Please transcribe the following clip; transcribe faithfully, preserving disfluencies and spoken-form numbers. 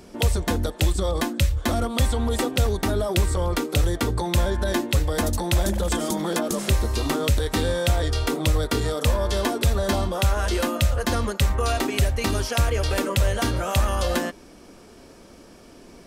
Pose que te puso, para mí son muy te gusta el abuso. Te rico con verte, vuelvo a ir a comerte. O sea, mira lo que te mejor te queda y tú me vestido rojo que va a tener el armario. Estamos en tiempo de pirata y cochario, pero me la robé.